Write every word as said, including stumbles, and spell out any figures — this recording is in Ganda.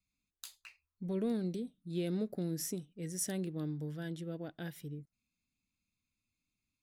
Burundi y'emu ku nsi ezisangibwa mu buvanjuba bwa Afirika.